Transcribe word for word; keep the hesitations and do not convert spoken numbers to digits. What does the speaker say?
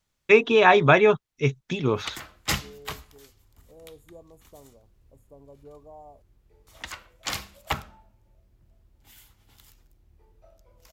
Sé que hay varios estilos. Eh, se llama Ashtanga. Ashtanga Yoga.